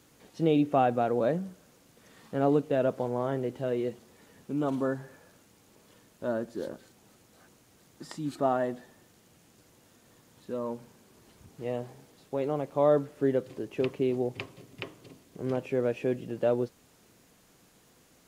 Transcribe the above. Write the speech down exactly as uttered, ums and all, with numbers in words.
It's an eighty-five, by the way. And I looked that up online. They tell you the number. Uh, it's a C five. So, yeah. Just waiting on a carb. Freed up the choke cable. I'm not sure if I showed you that that was